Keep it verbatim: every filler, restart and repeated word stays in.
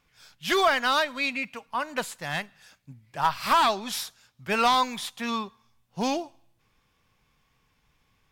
You and I, we need to understand the house belongs to who?